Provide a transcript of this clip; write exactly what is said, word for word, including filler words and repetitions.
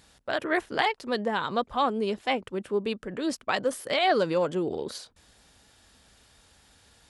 But reflect, madame, upon the effect which will be produced by the sale of your jewels.